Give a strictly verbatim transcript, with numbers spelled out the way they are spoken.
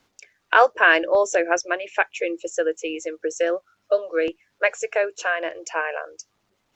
Alpine also has manufacturing facilities in Brazil, Hungary, Mexico, China and Thailand.